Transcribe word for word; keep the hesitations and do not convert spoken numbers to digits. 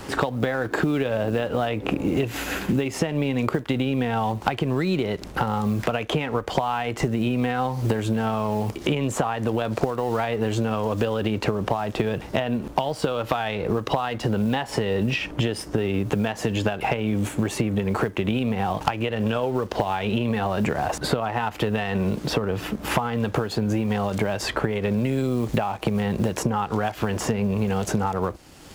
It's called Barracuda, that like if they send me an encrypted email, I can read it, um, but I can't reply to the email. There's no inside the web portal, right? There's no ability to reply to it. And also if I reply to the message, just the, the message that, hey, you've received an encrypted email, I get a no reply email address. So I have to then sort of find the person's email address, create a new document that's not referencing, you know, it's not a